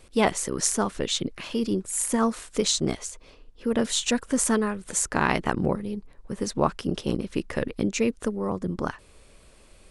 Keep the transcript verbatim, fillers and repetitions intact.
Yes, it was selfish, and hating selfishness, he would have struck the sun out of the sky that morning with his walking cane if he could, and draped the world in black.